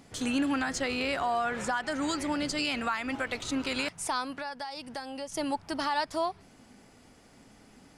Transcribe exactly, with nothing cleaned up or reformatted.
Clean होना चाहिए और ज़्यादा रूल्स होने चाहिए एनवायरनमेंट प्रोटेक्शन के लिए। सांप्रदायिक दंगे से मुक्त भारत हो।